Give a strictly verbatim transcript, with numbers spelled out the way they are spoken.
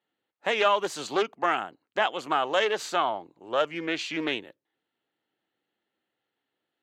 Hey y'all, this is Luke Bryan. That was my latest song, Love You, Miss You, Mean It.